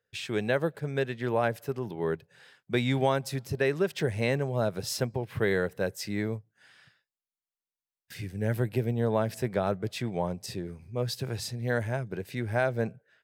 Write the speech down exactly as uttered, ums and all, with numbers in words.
You had never committed your life to the Lord, but you want to today, lift your hand and we'll have a simple prayer if that's you. If you've never given your life to God, but you want to, most of us in here have, but if you haven't,